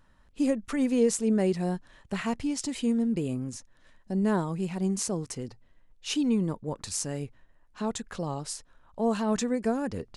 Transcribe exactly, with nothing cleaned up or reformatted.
He had previously made her the happiest of human beings, and now he had insulted. She knew not what to say, how to class, or how to regard it.